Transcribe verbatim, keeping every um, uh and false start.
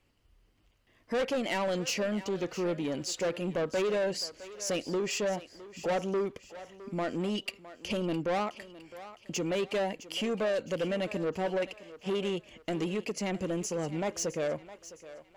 Hurricane Allen churned through the Caribbean, striking Barbados, Saint Lucia, Guadeloupe, Martinique, Cayman Brac, Jamaica, Cuba, the Dominican Republic, Haiti, and the Yucatan Peninsula of Mexico.